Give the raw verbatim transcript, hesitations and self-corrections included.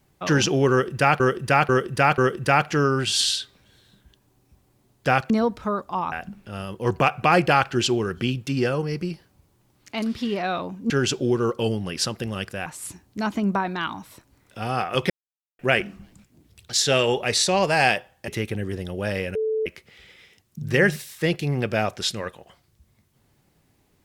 Doctor's oh. order, doctor, doctor, doctor, doctors, doctor. Nil per op. Um, or by, by doctor's order, B D O maybe? N P O. Doctor's order only, something like that. Yes, nothing by mouth. Ah, okay. Right. So I saw that and taken everything away, and like, they're thinking about the snorkel.